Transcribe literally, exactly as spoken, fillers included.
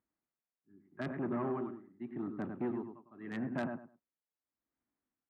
الاكل ده هو اللي بيديك التركيز والطاقه دي، لان انت